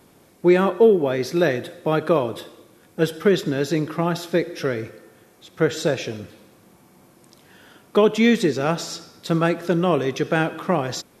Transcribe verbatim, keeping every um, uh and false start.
We are always led by God as prisoners in Christ's victory procession. God uses us to make the knowledge about Christ